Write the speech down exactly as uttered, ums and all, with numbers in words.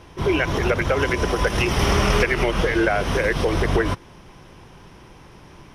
Y la, lamentablemente pues aquí tenemos las eh, consecuencias.